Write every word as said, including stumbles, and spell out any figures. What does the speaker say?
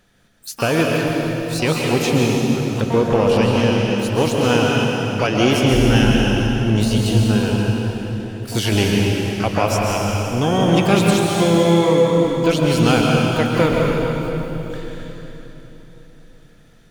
ставит всех в очень такое положение сложное, болезненное, унизительное, к сожалению, опасное. Но мне кажется, что даже не знаю, как-то